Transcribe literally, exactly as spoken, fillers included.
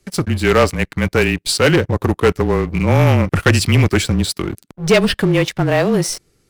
Люди разные комментарии писали вокруг этого, но проходить мимо точно не стоит. Девушка мне очень понравилась.